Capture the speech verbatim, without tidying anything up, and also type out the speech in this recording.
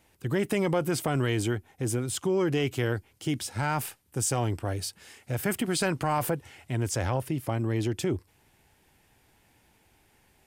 The great thing about this fundraiser is that the school or daycare keeps half the selling price, at fifty percent profit, and it's a healthy fundraiser too.